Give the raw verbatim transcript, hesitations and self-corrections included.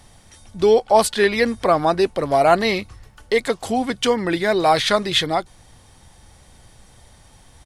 दो ਆਸਟ੍ਰੇਲੀਅਨ ਭਰਾਵਾਂ ਦੇ ਪਰਿਵਾਰਾਂ ਨੇ ਇੱਕ ਖੂਹ ਵਿੱਚੋਂ ਮਿਲੀਆਂ ਲਾਸ਼ਾਂ ਦੀ ਸ਼ਨਾਖਤ